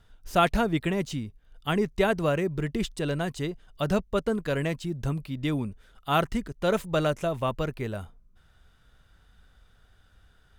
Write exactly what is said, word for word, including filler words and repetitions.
साठा विकण्याची आणि त्याद्वारे ब्रिटीश चलनाचे अधःपतन करण्याची धमकी देऊन आर्थिक तरफबलाचा वापर केला.